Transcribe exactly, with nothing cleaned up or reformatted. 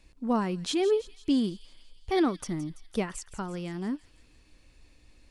Why, Jimmy B. Pendleton, gasped Pollyanna.